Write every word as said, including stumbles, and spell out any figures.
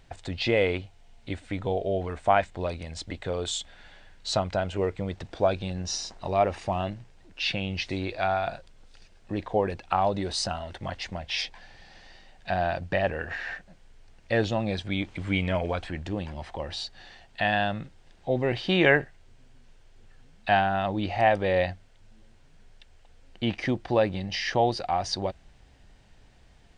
F to J if we go over five plugins, because sometimes working with the plugins a lot of fun, change the uh, recorded audio sound much much uh, better, as long as we we know what we're doing, of course. Um, over here uh, we have a E Q plugin, shows us what